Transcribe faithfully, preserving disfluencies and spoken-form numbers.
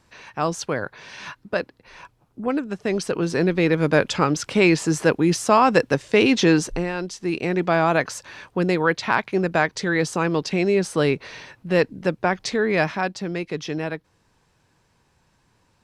elsewhere. But one of the things that was innovative about Tom's case is that we saw that the phages and the antibiotics, when they were attacking the bacteria simultaneously, that the bacteria had to make a genetic